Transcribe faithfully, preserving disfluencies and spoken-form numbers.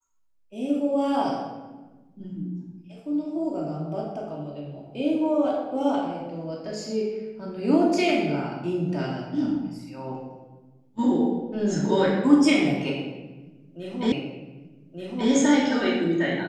英語は、うん、英語の方が頑張ったかも。でも、英語は、えっと、私、あの、幼稚園がインターだったんでうん。すよ。おう、うん。すごい。幼稚園だけ。日本、日本、英才教育みたいな。